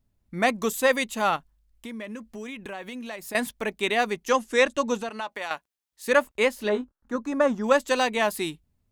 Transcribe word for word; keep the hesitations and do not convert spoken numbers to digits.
ਮੈਂ ਗੁੱਸੇ ਵਿੱਚ ਹਾਂ ਕਿ ਮੈਨੂੰ ਪੂਰੀ ਡਰਾਈਵਿੰਗ ਲਾਇਸੈਂਸ ਪ੍ਰਕਿਰਿਆ ਵਿੱਚੋਂ ਫਿਰ ਤੋਂ ਗੁਜ਼ਰਨਾ ਪਿਆ ਸਿਰਫ਼ ਇਸ ਲਈ ਕਿਉਂਕਿ ਮੈਂ ਯੂ ਐੱਸ ਚਲਾ ਗਿਆ ਸੀ।